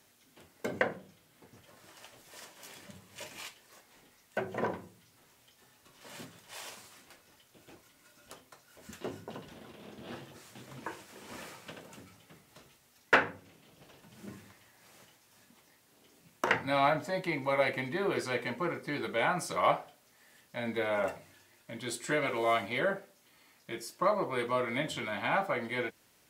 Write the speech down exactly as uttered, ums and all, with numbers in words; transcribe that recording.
Now I'm thinking what I can do is I can put it through the bandsaw and uh, and just trim it along here. It's probably about an inch and a half. I can get it